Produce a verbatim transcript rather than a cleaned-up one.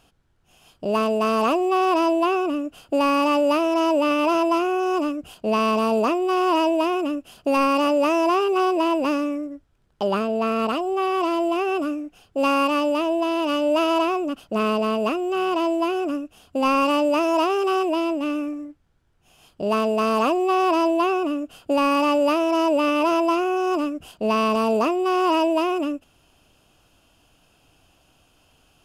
La la la la la la la la la la la la la la la la la la la la la. La la la la la la la la la la la la la la la la la la la la la la. La la la la la la la la la la la la la la la.